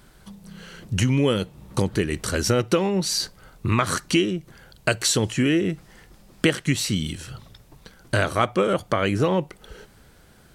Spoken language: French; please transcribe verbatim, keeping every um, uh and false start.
Du moins quand elle est très intense, marquée, accentuée, percussive. Un rappeur, par exemple,